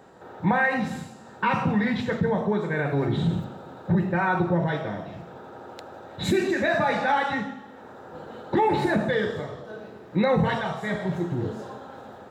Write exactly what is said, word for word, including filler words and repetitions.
Mas a política tem uma coisa, vereadores: cuidado com a vaidade. Se tiver vaidade, com certeza não vai dar certo no futuro.